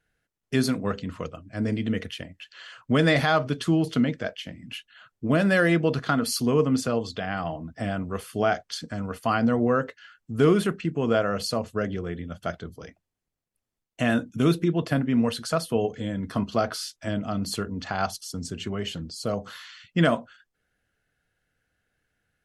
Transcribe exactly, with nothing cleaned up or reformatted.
isn't working for them and they need to make a change. When they have the tools to make that change, when they're able to kind of slow themselves down and reflect and refine their work, those are people that are self-regulating effectively. And those people tend to be more successful in complex and uncertain tasks and situations. So, you know,